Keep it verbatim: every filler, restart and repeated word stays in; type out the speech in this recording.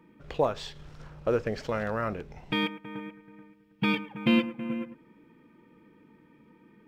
plus other things flying around it.